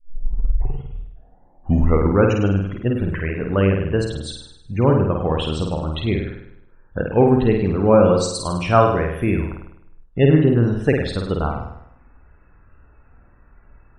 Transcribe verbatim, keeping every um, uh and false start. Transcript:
who rode a regiment of infantry that lay at a distance, joined the horse as a volunteer, and overtaking the Royalists on Chalgrave Field, entered into the thickest of the battle.